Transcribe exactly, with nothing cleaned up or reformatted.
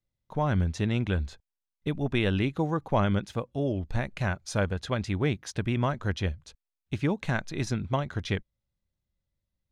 Requirement in England. It will be a legal requirement for all pet cats over twenty weeks to be microchipped. If your cat isn't microchipped,